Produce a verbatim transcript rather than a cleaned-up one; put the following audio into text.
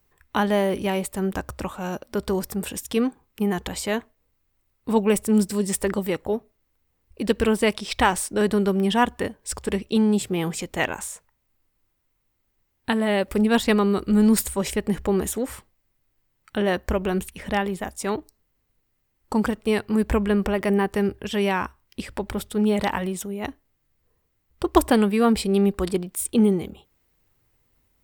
ale ja jestem tak trochę do tyłu z tym wszystkim, nie na czasie. W ogóle jestem z dwudziestego wieku i dopiero za jakiś czas dojdą do mnie żarty, z których inni śmieją się teraz. Ale ponieważ ja mam mnóstwo świetnych pomysłów, ale problem z ich realizacją, konkretnie mój problem polega na tym, że ja ich po prostu nie realizuję, to postanowiłam się nimi podzielić z innymi.